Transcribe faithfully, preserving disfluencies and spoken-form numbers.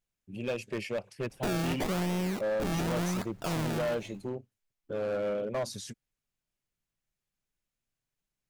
village pêcheur très tranquille. Euh, tu vois, c'est des petits villages et tout. Euh, non, c'est super.